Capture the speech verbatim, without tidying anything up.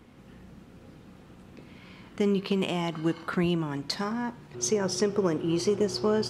Then you can add whipped cream on top. See how simple and easy this was?